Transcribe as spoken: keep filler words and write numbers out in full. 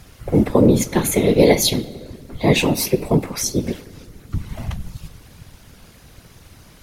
Compromise par ces révélations, l'agence le prend pour cible.